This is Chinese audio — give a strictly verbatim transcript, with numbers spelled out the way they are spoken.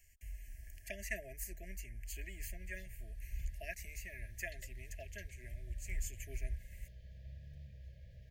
张献文字公瑾，直隶松江府华亭县人，匠籍，明朝政治人物、进士出身。